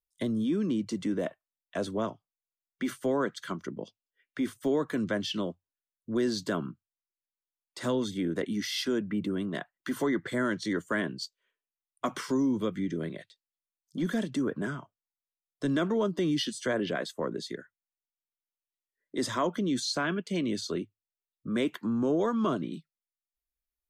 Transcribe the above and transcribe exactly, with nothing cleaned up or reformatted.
And you need to do that as well before it's comfortable, before conventional wisdom tells you that you should be doing that, before your parents or your friends approve of you doing it. You got to do it now. The number one thing you should strategize for this year is how can you simultaneously make more money